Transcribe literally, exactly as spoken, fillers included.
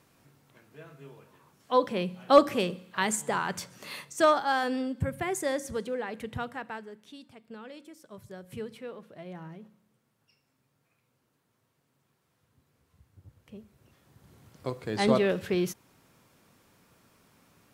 Okay, okay, I start. So, um, professors, would you like to talk about the key technologies of the future of A I? Okay. Okay. Andrew, so please.